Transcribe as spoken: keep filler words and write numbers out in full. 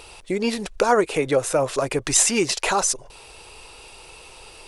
You needn't barricade yourself like a besieged castle.